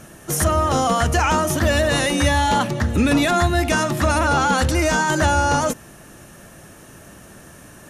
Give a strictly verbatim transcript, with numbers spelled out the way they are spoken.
صوت عصرية من يوم قفات ليالي